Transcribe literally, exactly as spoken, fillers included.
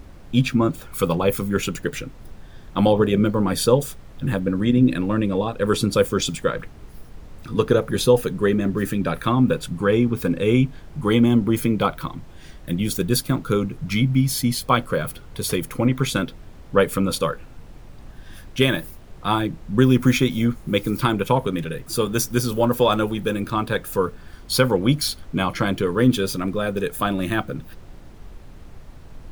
each month for the life of your subscription. I'm already a member myself and have been reading and learning a lot ever since I first subscribed. Look it up yourself at gray man briefing dot com. That's gray with an A, gray man briefing dot com. And use the discount code G B C Spycraft to save twenty percent right from the start. Janet, I really appreciate you making the time to talk with me today. So this this is wonderful. I know we've been in contact for several weeks now trying to arrange this, and I'm glad that it finally happened.